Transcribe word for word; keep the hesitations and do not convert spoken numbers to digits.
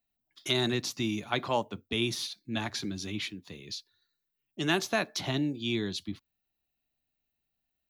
And it's the, I call it the base maximization phase. And that's that ten years before